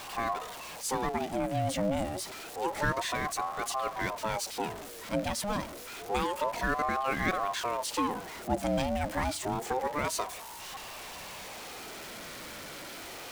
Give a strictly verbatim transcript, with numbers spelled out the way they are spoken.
So when we interviews your news, you call the shots and what's in your podcast queue. And guess what? Now you can call them in your auto insurance too, with the Name Your Price tool from Progressive.